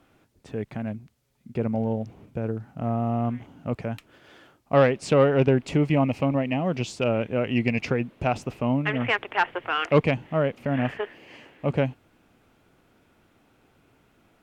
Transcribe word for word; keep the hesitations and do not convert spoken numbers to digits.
to kind of get them a little better. Um, okay. All right. So are, are there two of you on the phone right now, or just uh, are you going to trade pass the phone? I'm just going to have to pass the phone. Okay. All right. Fair enough. Okay.